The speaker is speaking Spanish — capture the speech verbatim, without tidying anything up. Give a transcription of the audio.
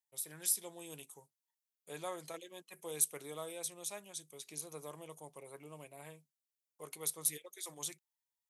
Pues tiene un estilo muy único. Él lamentablemente, pues, perdió la vida hace unos años y, pues, quise tratármelo como para hacerle un homenaje, porque, pues, considero que su música